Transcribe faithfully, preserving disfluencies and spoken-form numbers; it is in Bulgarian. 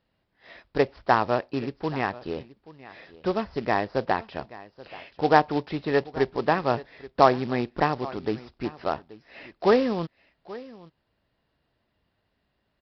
Представа или понятие. Това сега е задача. Когато учителят преподава, той има и правото да изпитва. Кое е